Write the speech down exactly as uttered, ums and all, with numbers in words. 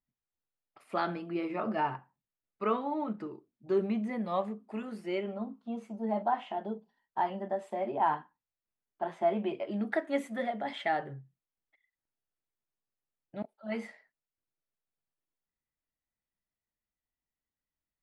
Flamengo ia jogar. Pronto! dois mil e dezenove, o Cruzeiro não tinha sido rebaixado ainda da Série A para a Série B. Ele nunca tinha sido rebaixado. Não foi.